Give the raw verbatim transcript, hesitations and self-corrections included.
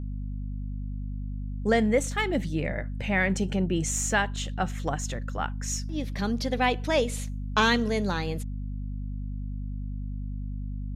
Lynn, this time of year, parenting can be such a flusterclux. You've come to the right place. I'm Lynn Lyons.